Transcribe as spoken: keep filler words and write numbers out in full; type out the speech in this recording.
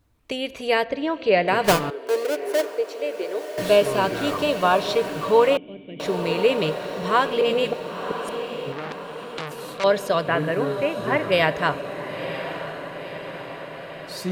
तीर्थयात्रियों के अलावा अमृतसर पिछले दिनों बैसाखी के वार्षिक घोड़े और पशु मेले में भाग लेने और सौदागरों से भर गया था।